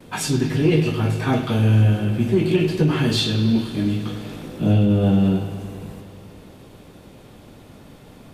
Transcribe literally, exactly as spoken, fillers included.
حسب الذكريات اللي قاعده تتعلق في ذهنك اللي ما تتمحاش من المخ يعني. آه